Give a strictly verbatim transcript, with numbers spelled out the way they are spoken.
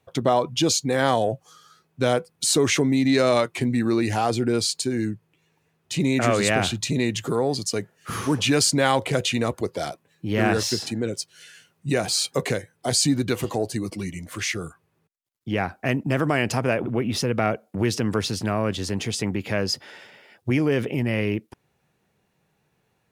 about just now that social media can be really hazardous to teenagers, oh, yeah. especially teenage girls. It's like, we're just now catching up with that. Yes. fifteen minutes. Yes. Okay. I see the difficulty with leading for sure. Yeah. And never mind, on top of that, what you said about wisdom versus knowledge is interesting because we live in a